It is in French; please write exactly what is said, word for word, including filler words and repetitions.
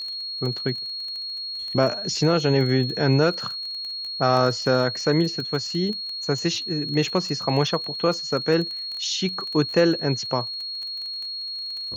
comme truc. Bah, sinon, j'en ai vu un autre. Ah, c'est à Xamil cette fois-ci. Ça, c'est... ch- Mais je pense qu'il sera moins cher pour toi. Ça s'appelle Chic Hotel and Spa.